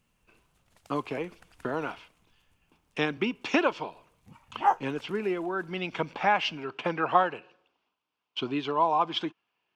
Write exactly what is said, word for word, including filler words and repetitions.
Okay, fair enough. And be pitiful. And it's really a word meaning compassionate or tender-hearted. So these are all obviously